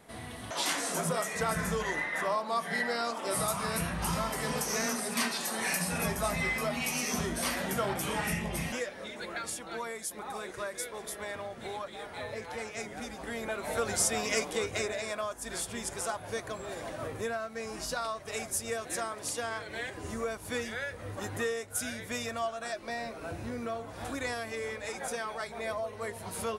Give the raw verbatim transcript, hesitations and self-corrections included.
What's up, Chocolate Zulu? So all my females that's out there trying to get this game in this industry, they like the U F C T V. You know what it is. Yeah, it's your boy Ace McClick, spokesman on board, a k a. Petey Green of the Philly scene, a k a the A and R to the streets, because I pick them. You know what I mean? Shout out to A T L, Time to Shine, U F E, you dig, T V and all of that, man. You know, we down here in A-Town right now, all the way from Philly.